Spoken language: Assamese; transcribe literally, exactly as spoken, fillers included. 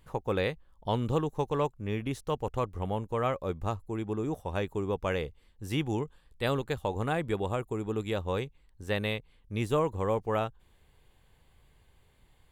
সকলে অন্ধ লোকসকলক নিৰ্দিষ্ট পথত ভ্ৰমণ কৰাৰ অভ্যাস কৰিবলৈও সহায় কৰিব পাৰে যিবোৰ তেওঁলোকে সঘনাই ব্যৱহাৰ কৰিবলগীয়া হয়, যেনে নিজৰ ঘৰৰ পৰা